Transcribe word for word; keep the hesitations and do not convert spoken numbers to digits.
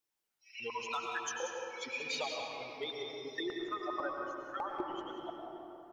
Nonostante ciò, si pensava che il medico potenza avrebbe superato lo spettacolo.